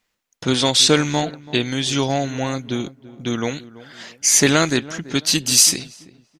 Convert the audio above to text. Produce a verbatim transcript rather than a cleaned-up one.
Pesant seulement et mesurant moins de de long, c'est l'un des plus petits dicées.